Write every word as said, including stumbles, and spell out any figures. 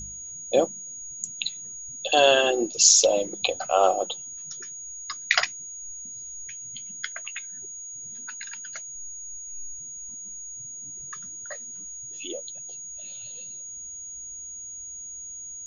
Yep. And the same we can add